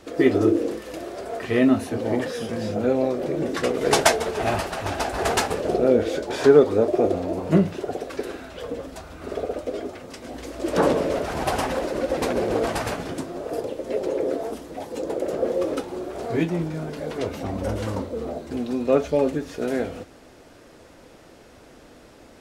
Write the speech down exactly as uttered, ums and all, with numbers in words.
Pilot. Krenuo se fiksuje. Evo, to je širok zapad. Hm? Vidim ja njega sam, ne znam. Da će malo biti serija.